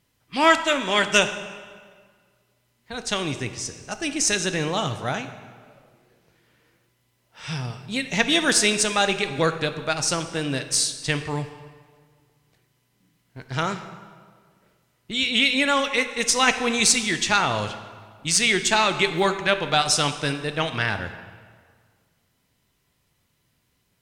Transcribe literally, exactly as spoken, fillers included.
Martha, Martha. What kind of tone do you think he says? I think he says it in love, right? You, have you ever seen somebody get worked up about something that's temporal? Huh? You, you, you know, it, it's like when you see your child. You see your child get worked up about something that don't matter.